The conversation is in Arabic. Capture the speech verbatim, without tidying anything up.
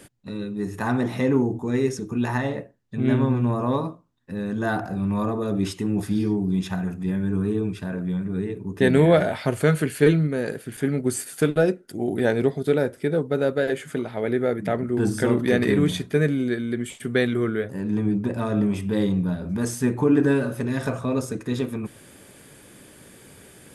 آه، بتتعامل حلو وكويس وكل حاجة، انما من امم. وراه آه، لا، من وراه بقى بيشتموا فيه ومش عارف بيعملوا ايه ومش عارف بيعملوا ايه يعني وكده هو يعني. حرفيا في الفيلم في الفيلم جثته طلعت، ويعني روحه طلعت كده، وبدأ بقى يشوف اللي حواليه بقى بيتعاملوا كانوا بالظبط يعني ايه الوش كده. التاني اللي اللي مش مبين له يعني. اللي متب... اه اللي مش باين بقى، بس كل ده في الاخر خالص اكتشف انه